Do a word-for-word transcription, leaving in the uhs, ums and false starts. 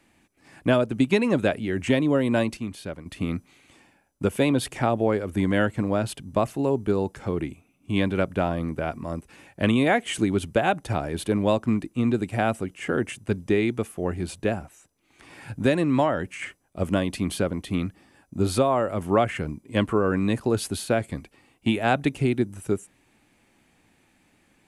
Now, at the beginning of that year, January nineteen seventeen, the famous cowboy of the American West, Buffalo Bill Cody, he ended up dying that month. And he actually was baptized and welcomed into the Catholic Church the day before his death. Then in March of nineteen seventeen, the Tsar of Russia, Emperor Nicholas the Second, he abdicated the th-